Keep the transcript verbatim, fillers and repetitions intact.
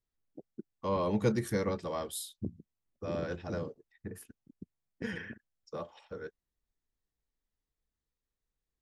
اه ممكن اديك خيارات لو عاوز. ده إيه الحلاوه دي؟ صح.